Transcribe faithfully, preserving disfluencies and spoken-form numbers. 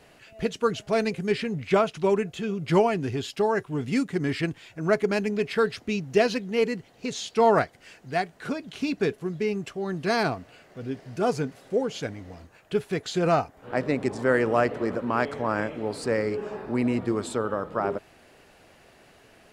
Pittsburgh's Planning Commission just voted to join the Historic Review Commission in recommending the church be designated historic. That could keep it from being torn down, but it doesn't force anyone to fix it up. I think it's very likely that my client will say we need to assert our private